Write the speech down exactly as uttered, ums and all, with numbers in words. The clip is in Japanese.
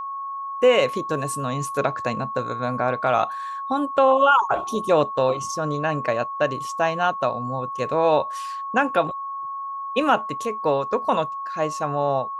でフィットネスのインストラクターになった部分があるから、本当は企業と一緒に何かやったりしたいなとは思うけど、なんかもう今って結構どこの会社も